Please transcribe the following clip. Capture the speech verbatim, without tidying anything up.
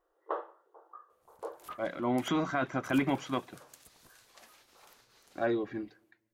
لو مبسوط هتخليك مبسوط اكتر. ايوه فهمت.